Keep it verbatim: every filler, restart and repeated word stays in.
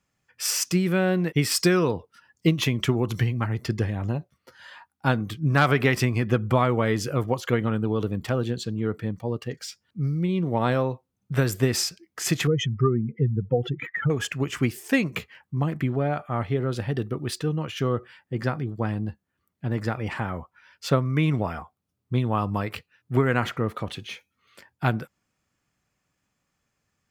Stephen is still inching towards being married to Diana and navigating the byways of what's going on in the world of intelligence and European politics. Meanwhile, there's this situation brewing in the Baltic coast, which we think might be where our heroes are headed, but we're still not sure exactly when and exactly how. So meanwhile, meanwhile, Mike, we're in Ashgrove Cottage. And